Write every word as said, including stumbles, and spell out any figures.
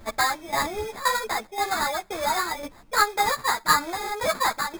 ตาเสือถ้าตั้งแต่เชื่อมาว่าเสืออะไรตังค์แต่ละขาตังค์ไม่ได้ขาตังค์